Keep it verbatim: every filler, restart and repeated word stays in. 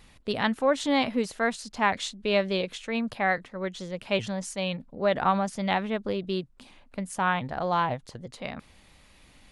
The unfortunate whose first attack should be of the extreme character which is occasionally seen would almost inevitably be consigned alive to the tomb.